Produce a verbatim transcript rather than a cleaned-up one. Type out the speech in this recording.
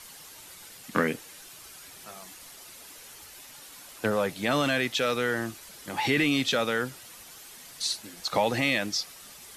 Right. Um, they're like yelling at each other, you know, hitting each other. It's, it's called hands.